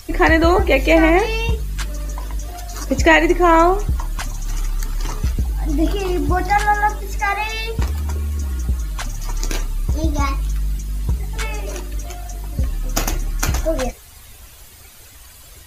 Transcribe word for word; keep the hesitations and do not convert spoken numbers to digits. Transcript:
दिखाने दो क्या क्या है। पिचकारी दिखाओ। देखिए बोतल वाला पिचकारी। हो गया।